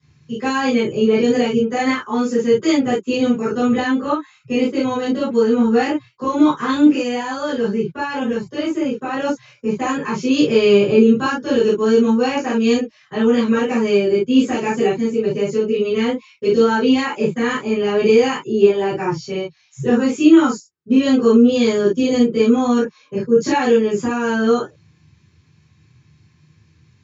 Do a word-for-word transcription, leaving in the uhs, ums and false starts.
Y acá en el Hilarión de la Quintana once setenta tiene un portón blanco que en este momento podemos ver cómo han quedado los disparos, los trece disparos que están allí, eh, el impacto, lo que podemos ver, también algunas marcas de, de tiza que hace la Agencia de Investigación Criminal, que todavía está en la vereda y en la calle. Los vecinos viven con miedo, tienen temor, escucharon el sábado